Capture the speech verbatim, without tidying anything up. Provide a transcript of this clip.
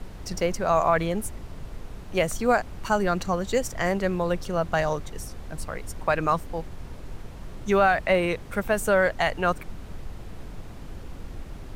today to our audience. Yes, you are a paleontologist and a molecular biologist. I'm sorry, it's quite a mouthful. You are a professor at North